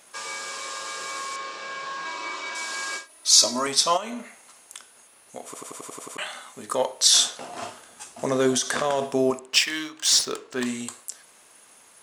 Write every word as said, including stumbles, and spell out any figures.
Summary time. We've got one of those cardboard tubes that the